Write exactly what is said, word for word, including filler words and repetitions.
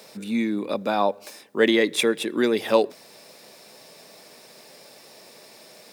view about Radiate Church. It really helped